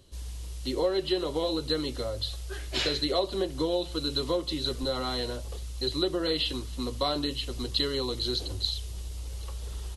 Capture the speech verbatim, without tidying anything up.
the origin of all the demigods, because the ultimate goal for the devotees of Narayana is liberation from the bondage of material existence.